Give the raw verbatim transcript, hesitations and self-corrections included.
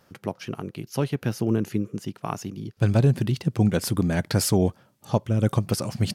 Blockchain angeht. Solche Personen finden Sie quasi nie. Wann war denn für dich der Punkt, als du gemerkt hast, so, hoppla, da kommt was auf mich